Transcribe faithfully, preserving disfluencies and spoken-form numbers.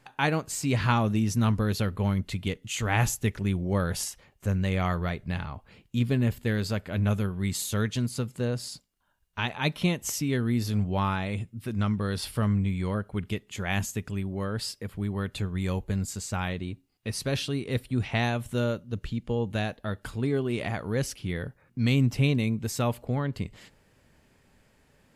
I don't see how these numbers are going to get drastically worse than they are right now. Even if there's like another resurgence of this, I, I can't see a reason why the numbers from New York would get drastically worse if we were to reopen society, especially if you have the, the people that are clearly at risk here maintaining the self-quarantine.